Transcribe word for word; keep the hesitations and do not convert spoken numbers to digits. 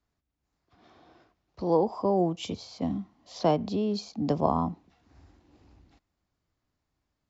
плохо учишься садись два